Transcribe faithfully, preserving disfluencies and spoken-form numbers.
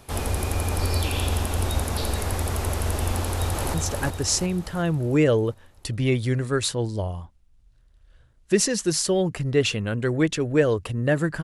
At the same time will to be a universal law. This is the sole condition under which a will can never